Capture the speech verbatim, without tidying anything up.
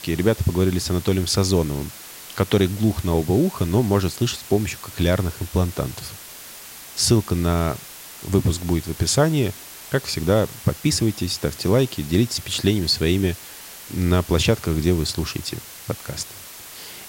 Ребята поговорили с Анатолием Сазоновым, который глух на оба уха, но может слышать с помощью кохлеарных имплантантов. Ссылка на выпуск будет в описании. Как всегда, подписывайтесь, ставьте лайки, делитесь впечатлениями своими на площадках, где вы слушаете подкасты.